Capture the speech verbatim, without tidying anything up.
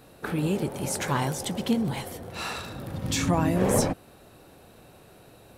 created these trials to begin with. Trials?